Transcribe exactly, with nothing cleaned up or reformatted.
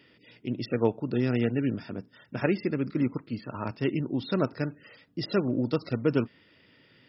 in isagoo ku dayanaya Nabi Maxamed naxariistii nabadgelyo korkiisa ahaatee in uu sanadkan isagu uu dadka bedel